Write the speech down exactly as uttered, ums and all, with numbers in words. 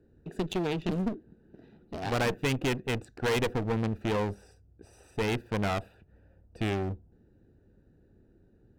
situation. Yeah. But I think it, it's great if a woman feels safe enough to